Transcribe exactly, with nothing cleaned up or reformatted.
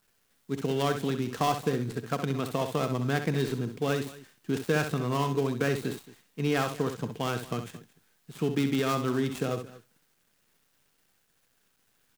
which will largely be cost savings. The company must also have a mechanism in place to assess on an ongoing basis any outsourced compliance function. This will be beyond the reach of